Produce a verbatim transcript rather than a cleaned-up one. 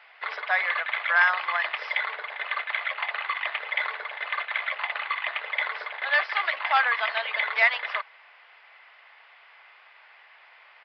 I'm so tired of the brown ones. There's so many colors I'm not even getting, so